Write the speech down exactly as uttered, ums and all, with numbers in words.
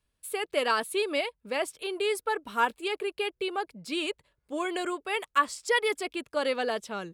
से तेरासी मे वेस्टइंडीज पर भारतीय क्रिकेट टीमक जीत पूर्णरूपेण आश्चर्यचकित करयवला छल।